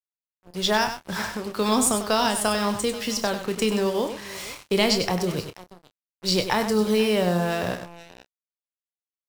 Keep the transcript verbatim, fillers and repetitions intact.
Déjà, on commence encore à s'orienter plus vers le côté neuro. Et là, j'ai adoré. J'ai adoré... Euh,